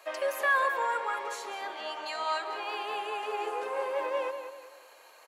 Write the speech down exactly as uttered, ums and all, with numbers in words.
to sell for one shilling your ring.